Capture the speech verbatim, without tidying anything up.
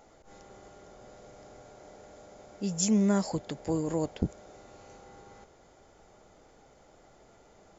иди нахуй тупой урод